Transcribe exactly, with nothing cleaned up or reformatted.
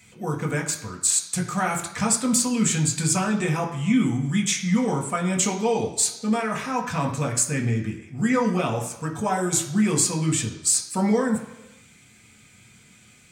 work of experts to craft custom solutions designed to help you reach your financial goals, no matter how complex they may be. Real wealth requires real solutions. For more information,